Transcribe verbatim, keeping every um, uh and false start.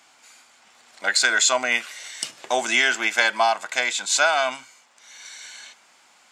Like I said, there's so many, over the years we've had modifications. Some